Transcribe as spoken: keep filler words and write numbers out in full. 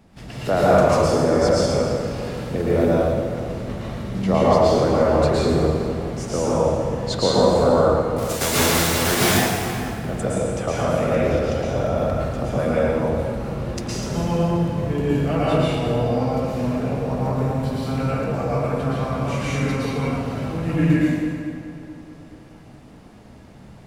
Fat Alex is against maybe on that drops to like one two, still score four. That's a tough night. Uh, tough night. Um, it, I'm not sure. You